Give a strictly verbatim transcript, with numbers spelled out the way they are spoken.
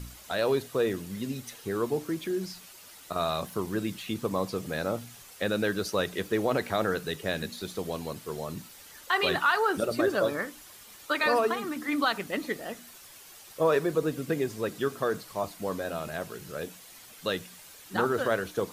I always play really terrible creatures uh, for really cheap amounts of mana, and then they're just like, if they want to counter it, they can. It's just a one one for one. I mean, like, I was too though, Eric. Like I was oh, playing you... the green black adventure deck. Oh, I mean, but like the thing is, like your cards cost more mana on average, right? Like Not Murderous the... Rider still